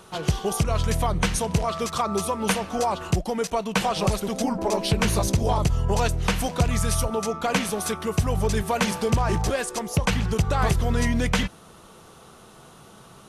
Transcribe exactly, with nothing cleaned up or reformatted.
On soulage les fans, sans bourrage de crâne, nos hommes nous encouragent. On commet pas d'outrage, on reste cool pendant que chez nous ça se courave. On reste focalisé sur nos vocalises, on sait que le flow vaut des valises de mailles. Pèse comme cent kilos de taille, parce qu'on est une équipe.